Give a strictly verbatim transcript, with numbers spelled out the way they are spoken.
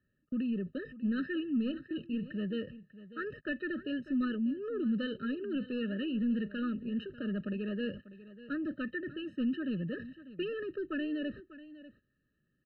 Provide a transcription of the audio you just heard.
குடியிருப்பு நகரின் மேற்கில் இருக்கிறது. அந்த கட்டடத்தில் சுமார் முன்னூறு முதல் ஐநூறு பேர் வரை இருந்திருக்கலாம் என்று கருதப்படுகிறது. அந்த கட்டடத்தை சென்றடைவது தீயணைப்பு படையினருக்கு